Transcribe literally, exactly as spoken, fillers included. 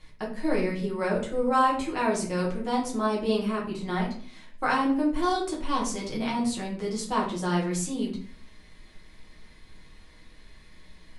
A courier, he wrote, who arrived two hours ago, prevents my being happy tonight, for I am compelled to pass it in answering the dispatches I have received.